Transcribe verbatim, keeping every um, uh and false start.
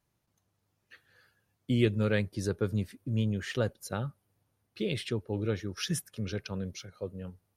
I jednoręki, zapewne w imieniu ślepca, pięścią pogroził wszystkim rzeczonym przechodniom.